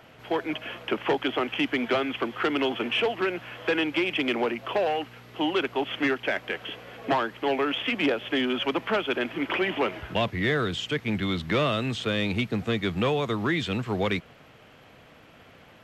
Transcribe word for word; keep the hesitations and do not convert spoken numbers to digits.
Important to focus on keeping guns from criminals and children than engaging in what he called political smear tactics. Mark Knoller, C B S News, with the president in Cleveland. LaPierre is sticking to his guns, saying he can think of no other reason for what he